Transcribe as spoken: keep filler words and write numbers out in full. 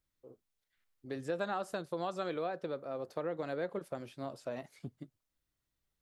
بالذات انا اصلا في معظم الوقت ببقى بتفرج وانا باكل، فمش ناقصه يعني.